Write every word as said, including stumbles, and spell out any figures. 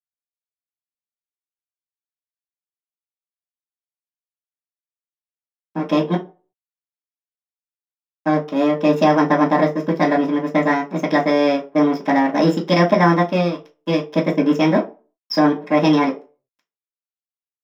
Ok, no- ok, ok, sí, aguanta, aguanta resto escucharlo. A mí sí me gusta esa, esa clase de, de música, la verdad. Y sí creo que la banda que, que, que te estoy diciendo son re geniales.